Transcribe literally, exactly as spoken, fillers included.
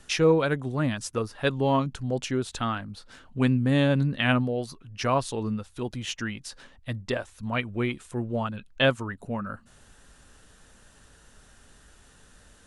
show at a glance those headlong, tumultuous times when men and animals jostled in the filthy streets, and death might wait for one at every corner.